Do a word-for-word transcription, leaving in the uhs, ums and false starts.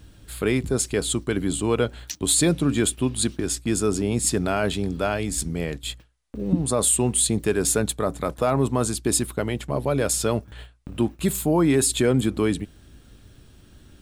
Freitas, que é supervisora do Centro de Estudos e Pesquisas em Ensinagem da SMED. Uns assuntos interessantes para tratarmos, mas especificamente uma avaliação do que foi este ano de dois mil e vinte.